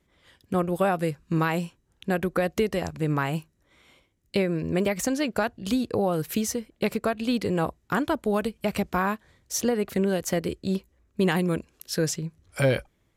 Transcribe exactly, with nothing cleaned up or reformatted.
når du rører ved mig, når du gør det der ved mig. Øhm, men jeg kan sådan set godt lide ordet fisse. Jeg kan godt lide det, når andre bruger det. Jeg kan bare slet ikke finde ud af at tage det i min egen mund, så at sige. Øh,